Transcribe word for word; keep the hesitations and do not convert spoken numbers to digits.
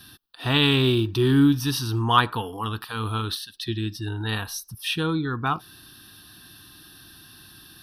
Hey dudes, this is Michael, one of the co-hosts of Two Dudes in a Nest. The show you're about